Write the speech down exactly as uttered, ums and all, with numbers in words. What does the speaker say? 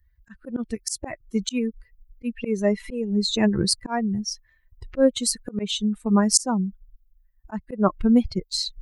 I could not expect the Duke, deeply as I feel his generous kindness, to purchase a commission for my son. I could not permit it.